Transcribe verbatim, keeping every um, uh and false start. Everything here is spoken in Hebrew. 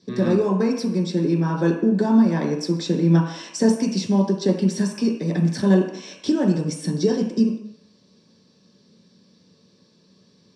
יותר היו הרבה ייצוגים של אמא, אבל הוא גם היה ייצוג של אמא. ססקי תשמור את הצ'קים, ססקי, אני צריכה ל... כאילו אני גם מסנג'רית עם...